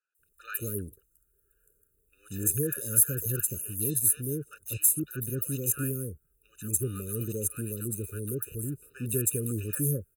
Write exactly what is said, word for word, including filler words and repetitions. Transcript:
مجھے ایک ایسا گھر چاہیے جس میں اچھی قدرتی روشنی آئے. مجھے ماند روشنی والی جگہوں میں تھوڑی بے چینی ہوتی ہے.